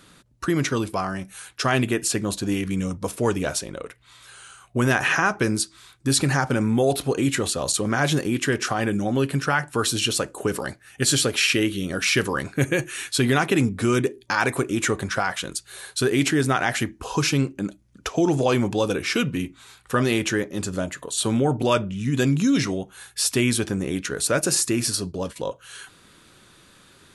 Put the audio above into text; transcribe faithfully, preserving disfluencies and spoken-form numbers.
prematurely firing, trying to get signals to the A V node before the S A node. When that happens, this can happen in multiple atrial cells. So imagine the atria trying to normally contract versus just like quivering. It's just like shaking or shivering. So you're not getting good, adequate atrial contractions. So the atria is not actually pushing an total volume of blood that it should be from the atria into the ventricles. So more blood than usual stays within the atria. So that's a stasis of blood flow.